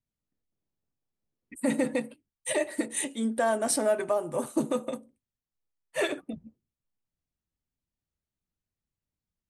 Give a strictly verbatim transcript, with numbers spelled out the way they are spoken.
インターナショナルバンド。